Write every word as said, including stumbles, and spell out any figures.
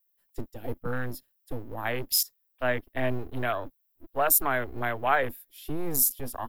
to diapers to wipes, like, and you know, bless my my wife, she's just a